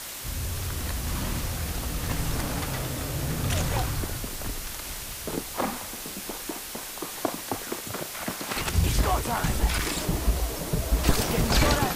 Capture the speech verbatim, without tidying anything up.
It's go time!